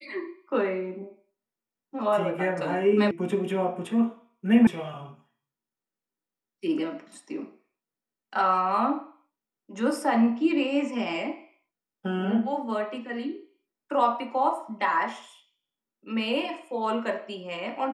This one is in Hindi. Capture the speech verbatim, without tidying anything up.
कोई नहीं। और ठीक है बता चल भाई, मैं पूछो पूछो आप पूछो। नहीं पूछो आप। ठीक है मैं पूछती हूँ। अ, जो सन की रेज़ है, वो हम्म वो वर्टिकली ट्रॉपिक ऑफ डैश में फॉल करती है और